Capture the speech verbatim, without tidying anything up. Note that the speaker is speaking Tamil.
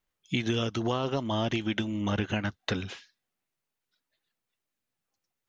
இது அதுவாக மாறிவிடும் மறுகணத்தில்.